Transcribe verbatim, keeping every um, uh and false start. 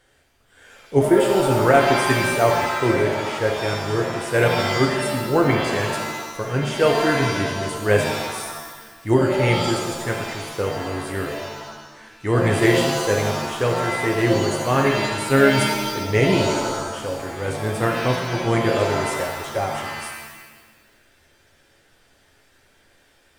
Officials in Rapid City, South Dakota just shut down work to set up emergency warming tents for unsheltered Indigenous residents. The order came just as temperatures fell below zero. The organization setting up the shelters say they were responding to concerns that many unsheltered residents aren't comfortable going to other established options.